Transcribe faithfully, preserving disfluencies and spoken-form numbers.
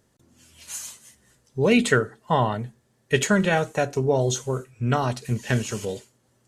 Later on, it turned out that the walls were not impenetrable.